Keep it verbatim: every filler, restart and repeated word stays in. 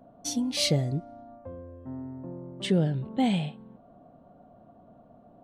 心神，准备。